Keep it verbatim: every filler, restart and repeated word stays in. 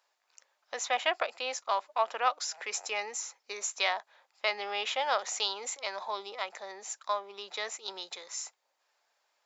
A special practice of Orthodox Christians is their veneration of saints and holy icons or religious images.